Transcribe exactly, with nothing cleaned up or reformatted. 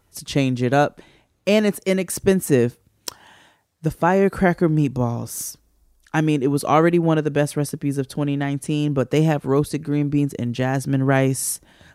to change it up, and it's inexpensive. The firecracker meatballs. I mean, it was already one of the best recipes of twenty nineteen, but they have roasted green beans and jasmine rice.